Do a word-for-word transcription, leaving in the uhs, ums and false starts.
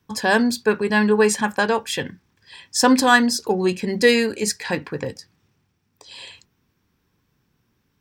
terms, but we don't always have that option. Sometimes all we can do is cope with it.